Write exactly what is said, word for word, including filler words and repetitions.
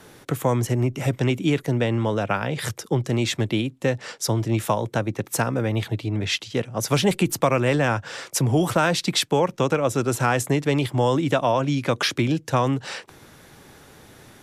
Performance hat, nicht, hat man nicht irgendwann mal erreicht und dann ist man dort, sondern ich fällt auch wieder zusammen, wenn ich nicht investiere. Also wahrscheinlich gibt es Parallelen auch zum Hochleistungssport, oder? Also das heisst nicht, wenn ich mal in der A-Liga gespielt habe,